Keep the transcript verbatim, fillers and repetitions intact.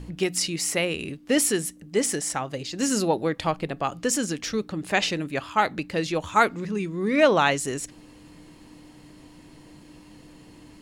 gets you saved. This is this is salvation. This is what we're talking about. This is a true confession of your heart, because your heart really realizes